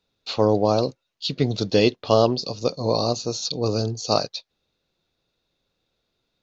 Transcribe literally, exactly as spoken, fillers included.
for a while, keeping the date palms of the oasis within sight.